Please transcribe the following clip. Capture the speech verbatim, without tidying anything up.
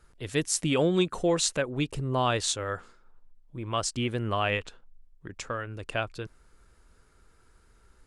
If it's the only course that we can lie, sir, we must even lie it, returned the captain.